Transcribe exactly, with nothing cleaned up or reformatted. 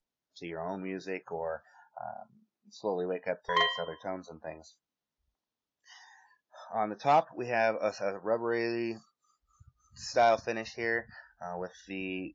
to your own music or um, slowly wake up to various other tones and things. On the top, we have a, a rubbery style finish here uh, with the